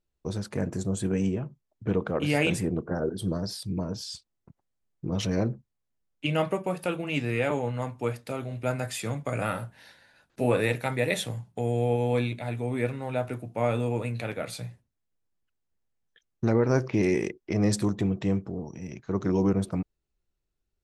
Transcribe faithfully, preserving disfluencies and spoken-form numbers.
cosas que antes no se veía, pero que ahora Y se está ahí, haciendo cada vez más, más, más real. ¿y no han propuesto alguna idea o no han puesto algún plan de acción para poder cambiar eso? ¿O el- al gobierno le ha preocupado encargarse? La verdad que en este último tiempo eh, creo que el gobierno está